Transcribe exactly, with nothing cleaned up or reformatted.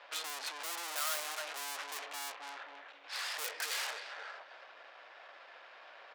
She's forty-nine through fifty-six.